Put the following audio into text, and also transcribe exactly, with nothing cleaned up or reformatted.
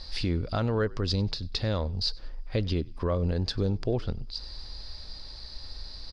few unrepresented towns had yet grown into importance.